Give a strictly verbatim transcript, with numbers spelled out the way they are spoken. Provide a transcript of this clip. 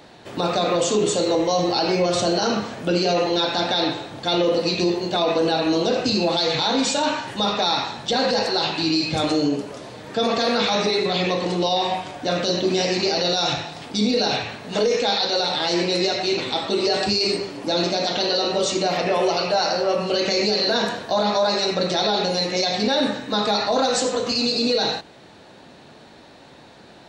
Maka Rasul Shallallahu Alaihi Wasallam beliau mengatakan, kalau begitu engkau benar mengerti wahai Harisah, maka jagalah diri kamu. Karena hadirin rahimakumullah, yang tentunya ini adalah inilah mereka adalah ainul yakin, hakul yakin, yang dikatakan dalam qasidah Habib Allah Anda, mereka ini adalah orang-orang yang berjalan dengan keyakinan. Maka orang seperti ini inilah